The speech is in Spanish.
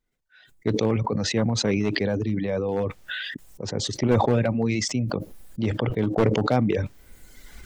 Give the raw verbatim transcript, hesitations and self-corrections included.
que todos lo conocíamos ahí de que era dribleador. O sea, su estilo de juego era muy distinto y es porque el cuerpo cambia.